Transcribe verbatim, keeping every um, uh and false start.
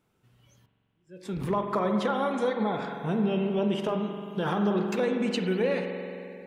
Je zet zo'n vlak kantje aan, zeg maar. En dan, wanneer dan de handel een klein beetje beweegt,